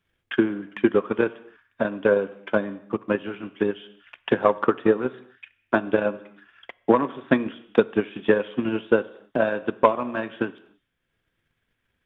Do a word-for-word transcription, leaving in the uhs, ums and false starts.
to, to look at it and uh, try and put measures in place to help curtail it. And um, one of the things that they're suggesting is that uh, the bottom exit